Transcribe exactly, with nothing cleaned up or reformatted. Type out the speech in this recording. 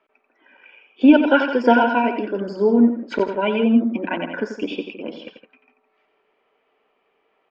Hier brachte Sarah ihren Sohn zur Weihung in eine christliche Kirche.